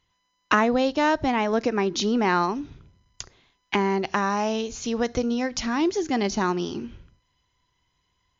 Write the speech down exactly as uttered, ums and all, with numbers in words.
I wake up and I look at my Gmail and I see what the New York Times is going to tell me.